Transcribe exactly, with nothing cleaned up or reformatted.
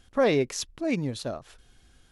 Pray explain yourself.